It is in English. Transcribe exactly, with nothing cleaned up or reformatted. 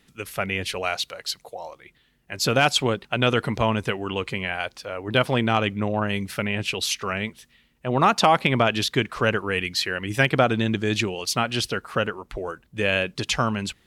the financial aspects of quality. And so that's what another component that we're looking at. Uh, we're definitely not ignoring financial strength. And we're not talking about just good credit ratings here. I mean, you think about an individual, it's not just their credit report that determines